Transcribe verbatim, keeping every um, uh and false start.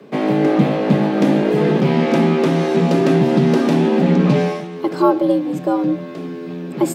I can't believe he's gone.